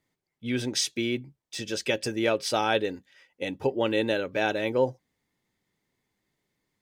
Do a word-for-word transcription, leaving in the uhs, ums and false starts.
using speed to just get to the outside and, and put one in at a bad angle?